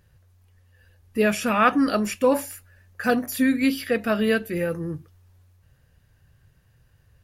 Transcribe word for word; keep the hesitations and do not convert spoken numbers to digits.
Der Schaden am Stoff kann zügig repariert werden.